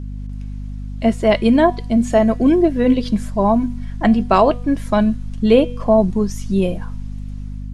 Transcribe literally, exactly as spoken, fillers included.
Es erinnert in seiner ungewöhnlichen Form an die Bauten von Le Corbusier.